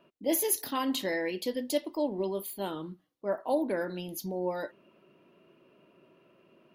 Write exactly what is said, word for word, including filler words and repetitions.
This is contrary to the typical rule of thumb where older means more